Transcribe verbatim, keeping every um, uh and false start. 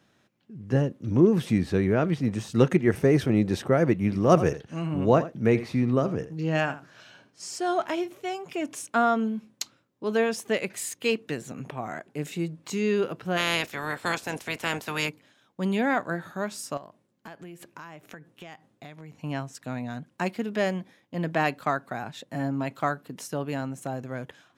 that moves you. So you obviously just look at your face when you describe it. You love, love it. it. Mm-hmm. What makes you love it? Yeah. So I think it's, um, well, there's the escapism part. If you do a play, if you're rehearsing three times a week, when you're at rehearsal, at least I forget everything else going on. I could have been in a bad car crash and my car could still be on the side of the road.